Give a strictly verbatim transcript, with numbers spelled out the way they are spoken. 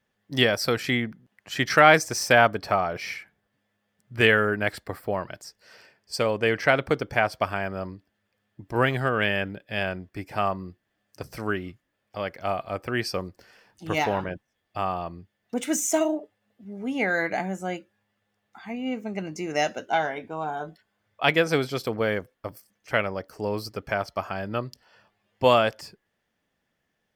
Yeah, so she she tries to sabotage their next performance. So they would try to put the past behind them, bring her in, and become the three, like a, a threesome performance. Yeah. Um, Which was so weird. I was like, how are you even going to do that? But all right, go ahead. I guess it was just a way of, of trying to like close the past behind them. But